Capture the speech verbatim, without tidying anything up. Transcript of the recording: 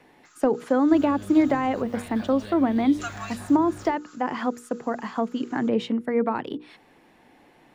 So fill in the gaps in your diet with Essentials for Women, a small step that helps support a healthy foundation for your body.